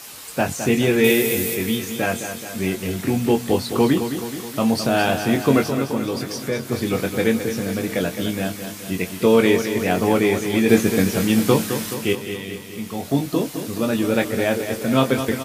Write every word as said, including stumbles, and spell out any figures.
esta serie de entrevistas del rumbo post-COVID. Vamos a seguir conversando con los expertos y los referentes en América Latina, directores, creadores, líderes de pensamiento, que en conjunto nos van a ayudar a crear esta nueva perspectiva